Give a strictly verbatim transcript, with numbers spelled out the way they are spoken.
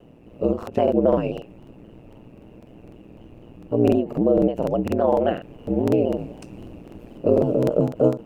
เออเข้าใจกูหน่อยก็มีอยู่กับมึงเนี่ยสองคนพี่น้องอ่ะอืมเออเออเออเออ